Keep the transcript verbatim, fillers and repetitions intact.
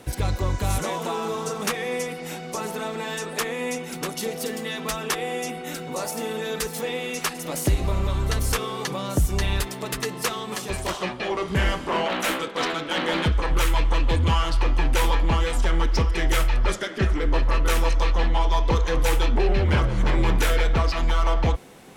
Scako kareta. Hej, поздравляем, эй, учитель не болей, вас не любит фейк. Спасибо вам за все, вас нет, подведем. На высоком уровне, бро, это точно деньги не проблема. Пронто знаю, что тут делать, мои схемы четкие, без каких-либо пробелов, только молодой и водит бумер. Ему деле даже не работает.